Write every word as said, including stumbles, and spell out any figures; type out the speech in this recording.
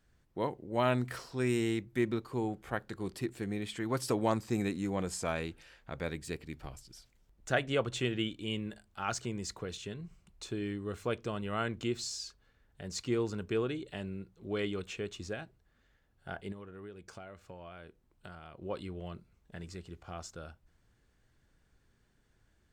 Well, one clear biblical practical tip for ministry. What's the one thing that you want to say about executive pastors? Take the opportunity in asking this question to reflect on your own gifts and skills and ability and where your church is at uh, in order to really clarify uh, what you want an executive pastor